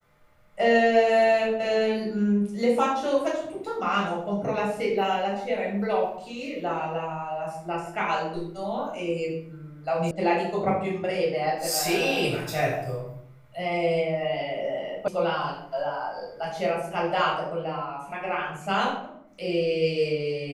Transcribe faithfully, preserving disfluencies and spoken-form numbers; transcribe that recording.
Eh, mm, le faccio, faccio tutto a mano, compro la, se- la- la cera in blocchi, la, la- la- la scaldo e mm, la, te la dico proprio in breve, eh, per, Sì, ma certo. eh, poi con la, la- la cera scaldata con la fragranza